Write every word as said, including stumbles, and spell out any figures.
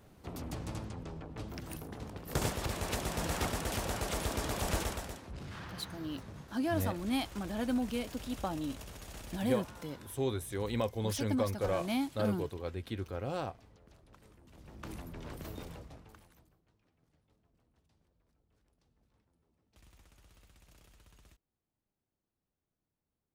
確かに萩原さんも ね, ね、まあ、誰でもゲートキーパーになれるって。そうですよ、今この瞬間からなることができるから、